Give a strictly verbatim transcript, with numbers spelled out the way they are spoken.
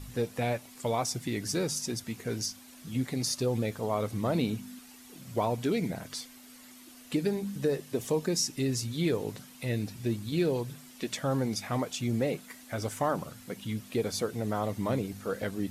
that that philosophy exists is because you can still make a lot of money while doing that. Given that the focus is yield, and the yield determines how much you make as a farmer, like you get a certain amount of money per every